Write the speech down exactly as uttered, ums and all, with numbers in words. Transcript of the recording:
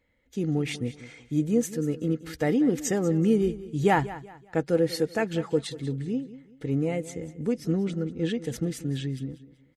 Какие мощные, единственный и неповторимый в целом мире «я», который все так же хочет любви, принятия, быть нужным и жить осмысленной жизнью.